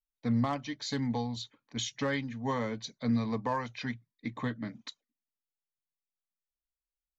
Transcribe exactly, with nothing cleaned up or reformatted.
the magic symbols, the strange words, and the laboratory equipment.